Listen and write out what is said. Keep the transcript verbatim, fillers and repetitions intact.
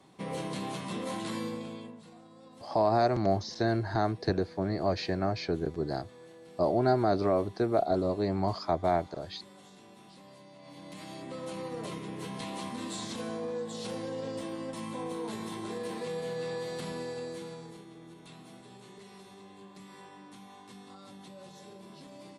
خواهر محسن هم تلفنی آشنا شده بودم و اونم از رابطه و علاقه ما خبر داشت.